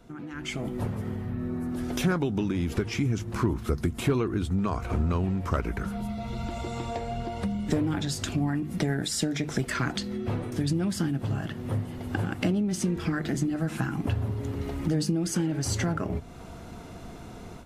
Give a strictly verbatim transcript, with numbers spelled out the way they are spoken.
Not natural. Campbell believes that she has proof that the killer is not a known predator. They're not just torn, they're surgically cut. There's no sign of blood. Uh, any missing part is never found. There's no sign of a struggle.